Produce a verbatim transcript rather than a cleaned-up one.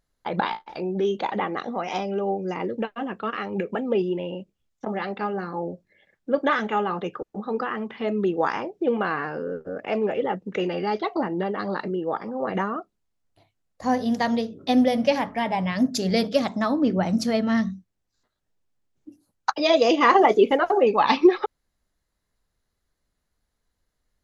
Tại bạn đi cả Đà Nẵng Hội An luôn, là lúc đó là có ăn được bánh mì nè, xong rồi ăn cao lầu. Lúc đó ăn cao lầu thì cũng không có ăn thêm mì Quảng, nhưng mà ừ, em nghĩ là kỳ này ra chắc là nên ăn lại mì Quảng ở ngoài đó. Thôi yên tâm đi, em lên kế hoạch ra Đà Nẵng, chị lên kế hoạch nấu mì Quảng cho em ăn. Dạ, vậy hả, là chị phải nấu mì Quảng đó.